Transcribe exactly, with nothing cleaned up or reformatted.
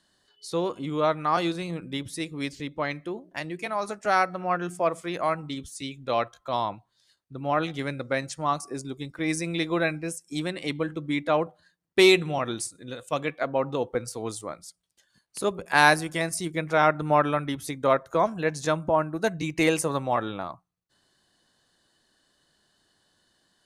So you are now using DeepSeek v three point two, and you can also try out the model for free on deepseek dot com. The model, given the benchmarks, is looking crazily good and is even able to beat out paid models. Forget about the open source ones. So as you can see, you can try out the model on deepseek dot com. Let's jump on to the details of the model now.